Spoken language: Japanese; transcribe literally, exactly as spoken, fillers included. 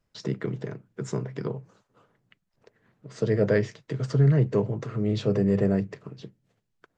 していくみたいなやつなんだけど、それが大好きっていうか、それないと本当不眠症で寝れないって感じ。